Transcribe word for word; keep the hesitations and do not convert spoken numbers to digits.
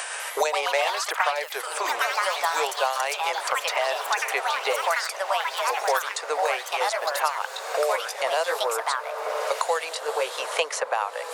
When a man is deprived of food, he will die in from ten to fifty days, according to the way he has been taught, or, in other words, according to the way he thinks about it.